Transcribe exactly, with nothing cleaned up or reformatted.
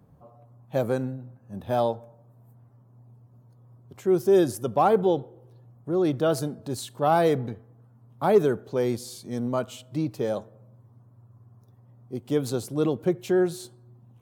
heaven and hell. The truth is, the Bible really doesn't describe either place in much detail. It gives us little pictures